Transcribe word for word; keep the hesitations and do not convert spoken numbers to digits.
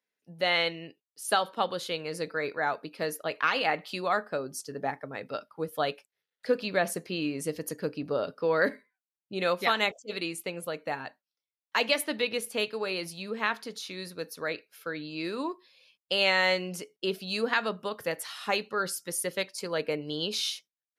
then self-publishing is a great route, because like I add Q R codes to the back of my book with like cookie recipes if it's a cookie book, or, you know, fun yeah. activities, things like that. I guess the biggest takeaway is you have to choose what's right for you. And if you have a book that's hyper specific to like a niche,